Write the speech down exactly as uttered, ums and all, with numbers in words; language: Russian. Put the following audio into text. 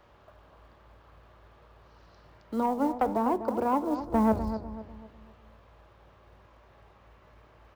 Новая подайка Бравл Старс.